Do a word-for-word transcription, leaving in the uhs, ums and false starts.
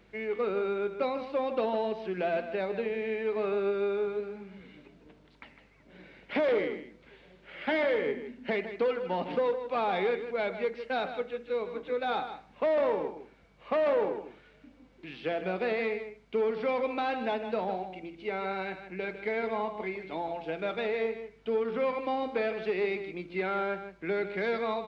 Dansons dans sur la terre dure. Hey, hey, hey, tout le monde au pas, une fois bien que ça, faut tout, faut tout là. Ho, ho, j'aimerais toujours ma nanon qui m'y tient le cœur en prison. J'aimerais toujours mon berger qui m'y tient le cœur en